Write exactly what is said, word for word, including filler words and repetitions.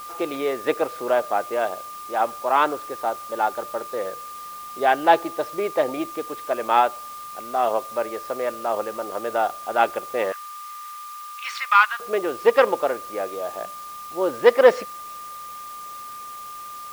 के लिए ज़िक्र सूरह फातिहा है, या हम कुरान उसके साथ मिलाकर पढ़ते हैं, या अल्लाह की तस्बीह तहमीद के कुछ कलिमात अल्लाह अकबर, ये समय अल्लाहु लिमन हमिदा अदा करते हैं। इस इबादत में जो ज़िक्र मुकर्रर किया गया है वो ज़िक्र